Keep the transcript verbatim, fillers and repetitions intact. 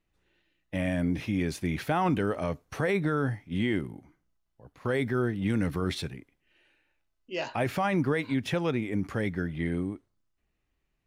and he is the founder of PragerU, or Prager University. Yeah. I find great utility in PragerU